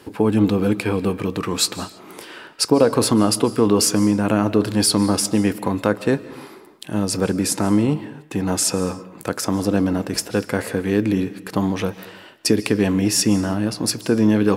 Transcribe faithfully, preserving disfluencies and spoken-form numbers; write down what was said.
Pôjdem do veľkého dobrodružstva. Skôr ako som nastúpil do seminára, a dodnes som s nimi v kontakte, s verbistami, tí nás tak samozrejme na tých stredkách viedli k tomu, že cirkev je misijná. Ja som si vtedy nevedel